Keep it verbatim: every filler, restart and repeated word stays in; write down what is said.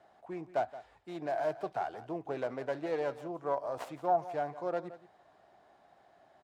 quinta in eh, totale. Dunque il medagliere azzurro eh, si gonfia ancora di più.